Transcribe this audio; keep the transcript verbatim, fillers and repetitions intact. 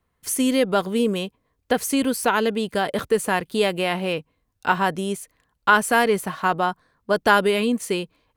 فسیرِ بغوی میں تفسیر الثعلبی کا اختصار کیا گیا ہے احادیث، آثارِ صحابہ و تابعین سے